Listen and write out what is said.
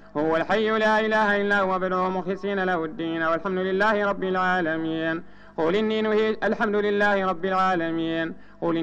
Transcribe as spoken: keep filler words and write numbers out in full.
هو الحي لا إله إلا هو فادعوه مخلصين له الدين والحمد لله رب العالمين. قل إني نهيت الحمد لله رب العالمين. قل